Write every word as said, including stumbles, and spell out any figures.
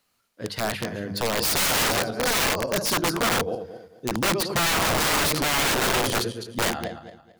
attachment there until I saw it. Wow, that's super cool. It looks cool. It's just, yeah.